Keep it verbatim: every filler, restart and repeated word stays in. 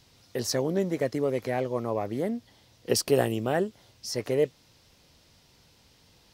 El segundo indicativo de que algo no va bien es que el animal se quede